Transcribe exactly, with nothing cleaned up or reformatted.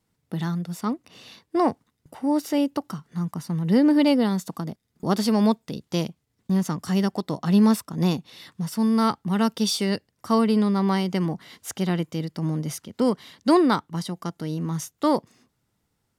ブランドさんの香水とか、なんかそのルームフレグランスとかで私も持っていて、皆さん嗅いだことありますかね。まあ、そんなマラケシュ、香りの名前でも付けられていると思うんですけど、どんな場所かと言いますと、